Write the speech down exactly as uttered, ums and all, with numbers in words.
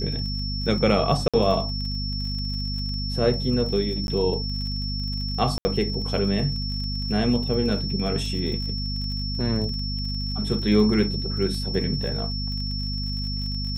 よね。だから朝は、最近だと言うと、朝は結構軽め。何も食べない時もあるし、うん。ちょっとヨーグルトとフルーツ食べるみたいな